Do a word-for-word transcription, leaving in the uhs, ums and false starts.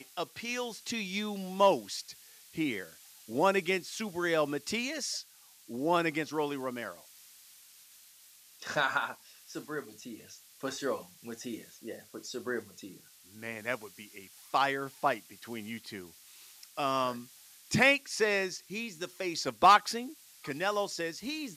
appeals to you most here? One against Subriel Matias, one against Rolly Romero. Subriel Matias, for sure. Matias, yeah, for Subriel Matias. Man, that would be a fire fight between you two. Um, Tank says he's the face of boxing. Canelo says he's